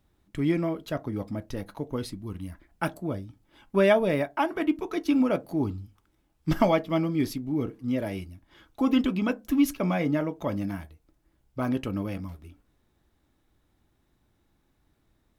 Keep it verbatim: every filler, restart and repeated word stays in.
To yeno chako ywak matek kokwayo Sibuor niya, akwayi, weya weya, an be dipo ka chieng' moro akonyi. Ma wach manomiyo Sibuor nyiero ahinya. Kodhi to gima thwis kamae nyalo konye nade? Bang'e to noweye ma odhi.